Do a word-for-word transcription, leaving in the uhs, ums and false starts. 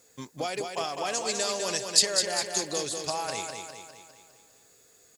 Why, do, uh, why don't we know when a pterodactyl goes potty?